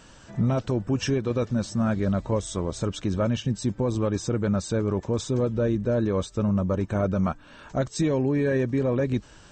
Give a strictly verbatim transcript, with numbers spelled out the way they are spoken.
NATO upućuje dodatne snage na Kosovo. Srpski zvaničnici pozvali Srbe na severu Kosova da i dalje ostanu na barikadama. Akcija Oluja je bila legitimna